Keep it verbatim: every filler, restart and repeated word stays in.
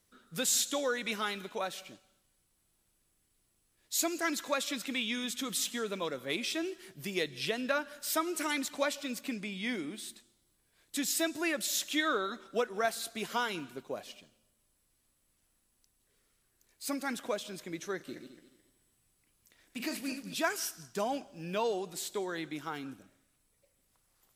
the story behind the question. Sometimes questions can be used to obscure the motivation, the agenda. Sometimes questions can be used to simply obscure what rests behind the question. Sometimes questions can be tricky because we just don't know the story behind them.